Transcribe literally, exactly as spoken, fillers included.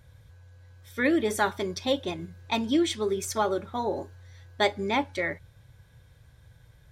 Fruit is often taken, and usually swallowed whole, but nectar